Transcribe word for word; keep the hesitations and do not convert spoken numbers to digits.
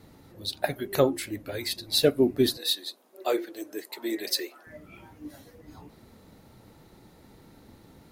was agriculturally based and several businesses opened in the community.